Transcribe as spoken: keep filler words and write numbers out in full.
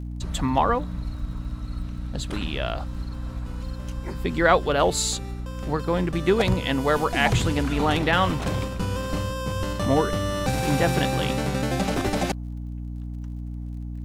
tomorrow as we uh, figure out what else we're going to be doing and where we're actually going to be laying down more indefinitely.